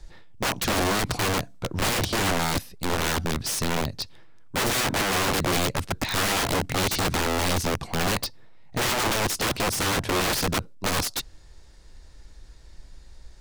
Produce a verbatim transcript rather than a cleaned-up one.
not to a new planet, but right here on Earth in a way I've never seen it. Roosevelt reminded me of the power and beauty of our amazing planet, and how we're stuck inside for most of the last